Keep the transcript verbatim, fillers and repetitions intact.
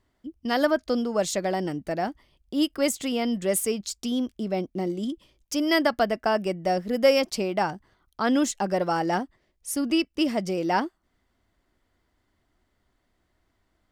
ನಲವತ್ತೊಂದು ವರ್ಷಗಳ ನಂತರ, ಈಕ್ವೆಸ್ಟ್ರಿಯನ್ ಡ್ರೆಸ್ಸೇಜ್ ಟೀಮ್ ಈವೆಂಟ್‌ನಲ್ಲಿ ಚಿನ್ನದ ಪದಕ ಗೆದ್ದ ಹೃದಯ ಛೇಡಾ ಅನುಷ್ ಅಗರ್ವಾಲಾ, ಸುದೀಪ್ತಿ ಹಜೇಲಾ